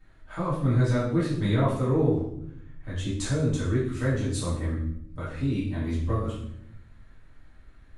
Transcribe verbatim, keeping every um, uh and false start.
Halfman has outwitted me after all, and she turned to wreak vengeance on him, but he and his brothers